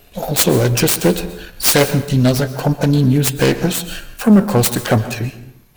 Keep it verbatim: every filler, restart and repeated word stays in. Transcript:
also registered seventeen other company newspapers from across the country.